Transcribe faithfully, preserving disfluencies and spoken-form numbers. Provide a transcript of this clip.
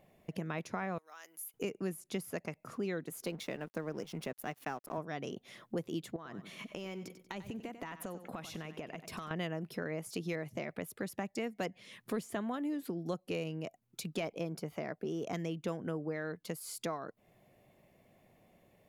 like in my trial runs, it was just like a clear distinction of the relationships I felt already with each one. And I think that that's a question I get a ton, and I'm curious to hear a therapist's perspective. But for someone who's looking to get into therapy and they don't know where to start,